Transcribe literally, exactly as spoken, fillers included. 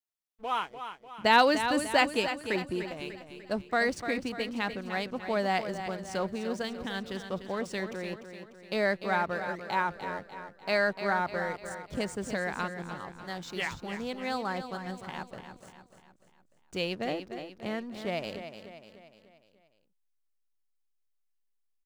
Why? That was that the was second was creepy thing. thing. The first the creepy thing happened right before that is when Sophie was unconscious before surgery. Eric Robert, or after, Eric Roberts kisses her on the mouth. Now she's twenty in real life when this happens. David and Jay.